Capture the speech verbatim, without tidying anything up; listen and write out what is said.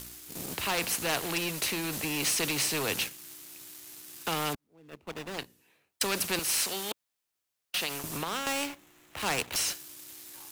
pipes that lead to the city sewage um, when they put it in. So it's been flushing my pipes